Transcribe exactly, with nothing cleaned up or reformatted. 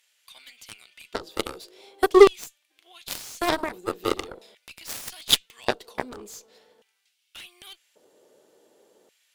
commenting on people's videos, at least watch some of the video, because such broad comments